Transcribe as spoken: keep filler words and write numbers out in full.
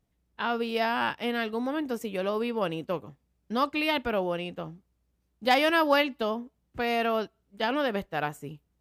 había, en algún momento sí yo lo vi bonito. No clear, pero bonito. Ya yo no he vuelto, pero ya no debe estar así.